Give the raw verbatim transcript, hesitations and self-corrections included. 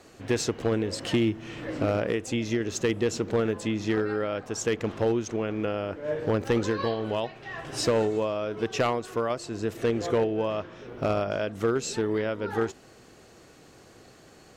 Discipline is key. Uh, it's easier to stay disciplined. It's easier uh, to stay composed when uh, when things are going well. So uh, the challenge for us is if things go uh, uh, adverse or we have adverse